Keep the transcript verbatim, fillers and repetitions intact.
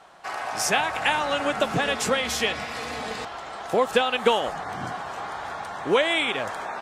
Zach Allen with the penetration. Fourth down and goal. Wade